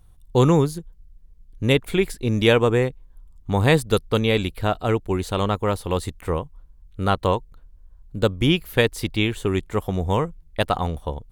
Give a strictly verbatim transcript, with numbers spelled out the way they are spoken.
Anuj Netflix ইণ্ডিয়াৰ বাবে মহেশ দত্তনীয়ে লিখা আৰু পৰিচালনা কৰা চলচ্চিত্ৰ নাটক দ্য বিগ ফেট চিটী ৰ চৰিত্ৰসমূহৰ এটা অংশ।